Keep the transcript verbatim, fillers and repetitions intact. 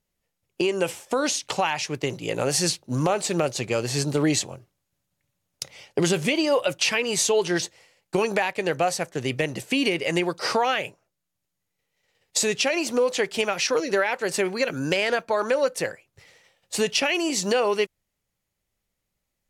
in the first clash with India, now this is months and months ago, this isn't the recent one, there was a video of Chinese soldiers going back in their bus after they'd been defeated, and they were crying. So the Chinese military came out shortly thereafter and said, we got to man up our military. So the Chinese know they've